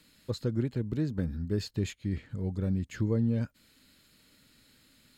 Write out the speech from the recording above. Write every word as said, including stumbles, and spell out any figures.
Остагрите Бризбен без тешки ограничувања